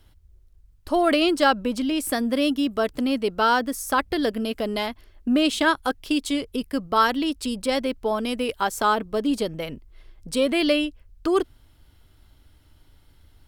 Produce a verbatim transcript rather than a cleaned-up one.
थ्होड़ें जां बिजली संदरें गी बरतने दे बाद सट्ट लग्गने कन्नै म्हेशां अक्खी च इक बाह्‌रली चीजै दे पौने दे असार बधी जंदे न, जेह्‌दे लेई तुर्त